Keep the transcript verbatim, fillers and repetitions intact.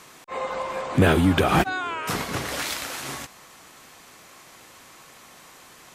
Now you die.